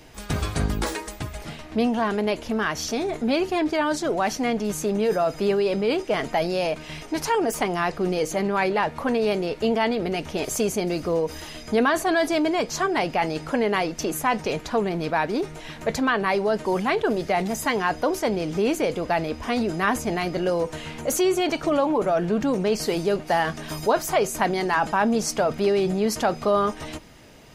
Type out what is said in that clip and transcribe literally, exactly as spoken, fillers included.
မင်္ဂလာမနက်ခင်းပါရှင်အမေရိကန်ပြည်ထောင်စုဝါရှင်တန် ဒီ စီ မြို့တော် ဗီ အို အေ အမေရိကန်အသံရဲ့၂၀၂၅ခုနှစ်ဇန်နဝါရီလခုနှစ်ရက်နေ့အင်္ဂါနေ့မနက်ခင်းအစီအစဉ်တွေကိုမြန်မာစံတော်ချိန်မနေ့၆နာရီကနေခုနှစ်နာရီအထိစတင်ထုတ်လွှင့်နေပါပြီပထမနိုင်ဝက်ကိုလိုင်းဒိုမီတာ၂၅ ၃၀နဲ့၄၀တို့ကနေဖမ်းယူနားဆင်နိုင်တယ်လို့အစီအစဉ်တစ်ခုလုံးကိုတော့လူထုမိတ်ဆွေရုပ်သံ website စာမျက်နှာ burmese dot v o a news dot com